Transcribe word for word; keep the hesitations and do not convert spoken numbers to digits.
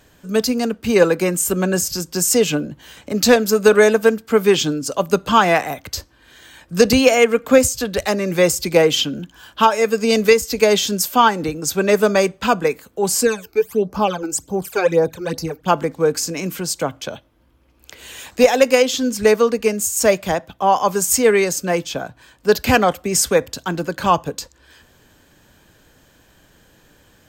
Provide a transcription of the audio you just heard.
submitting an appeal against the minister's decision in terms of the relevant provisions of the P I A Act. The D A requested an investigation. However, the investigation's findings were never made public or served before Parliament's Portfolio Committee of Public Works and Infrastructure. The allegations levelled against S A C A P are of a serious nature that cannot be swept under the carpet.